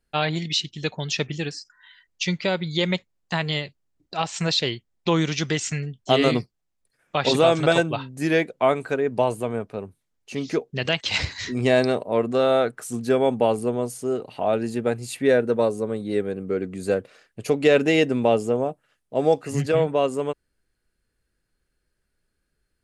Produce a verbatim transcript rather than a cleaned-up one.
dahil bir şekilde konuşabiliriz. Çünkü abi yemek hani aslında şey doyurucu besin diye Anladım. O başlık zaman altına topla. ben direkt Ankara'yı bazlama yaparım. Çünkü Neden ki? yani orada Kızılcahamam bazlaması harici ben hiçbir yerde bazlama yiyemedim böyle güzel. Çok yerde yedim bazlama ama o Kızılcahamam bazlama